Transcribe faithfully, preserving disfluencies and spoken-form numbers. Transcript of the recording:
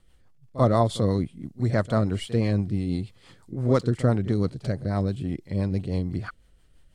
but also we have to understand the what they're trying to do with the technology and the game behind.